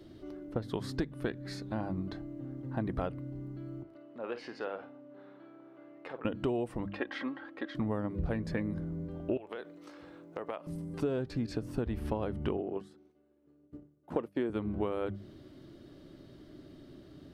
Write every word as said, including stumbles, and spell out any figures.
First of all, stick fix and handy pad. Now this is a cabinet door from a kitchen, kitchen where I'm painting all of it. There are about thirty to thirty-five doors. Quite a few of them were